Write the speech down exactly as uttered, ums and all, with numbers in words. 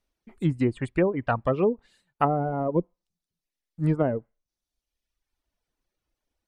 И здесь успел, и там пожил. А вот, не знаю,